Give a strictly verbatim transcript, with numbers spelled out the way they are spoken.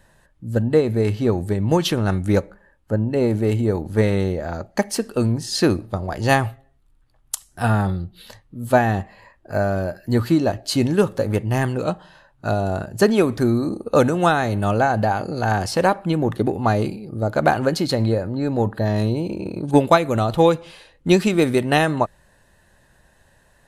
vấn đề về hiểu về môi trường làm việc, vấn đề về hiểu về uh, cách thức ứng xử và ngoại giao. Uh, và uh, nhiều khi là chiến lược tại Việt Nam nữa. Uh, rất nhiều thứ ở nước ngoài nó là đã là set up như một cái bộ máy và các bạn vẫn chỉ trải nghiệm như một cái guồng quay của nó thôi. Nhưng khi về Việt Nam